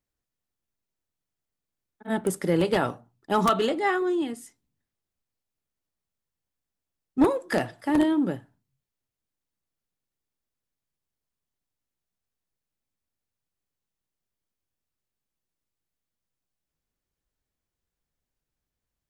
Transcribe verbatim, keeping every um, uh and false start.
Ah, pescar é legal. É um hobby legal, hein, esse? Nunca? Caramba.